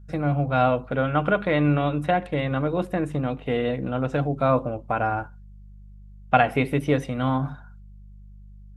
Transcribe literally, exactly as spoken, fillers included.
Si no he jugado, pero no creo que no sea que no me gusten, sino que no los he jugado como para, para decir si sí o si no.